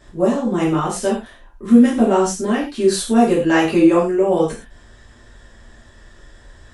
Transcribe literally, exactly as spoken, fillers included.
Well, my master, remember last night you swaggered like a young lord.